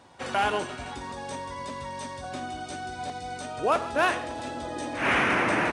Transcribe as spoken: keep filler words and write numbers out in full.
Battle. What next?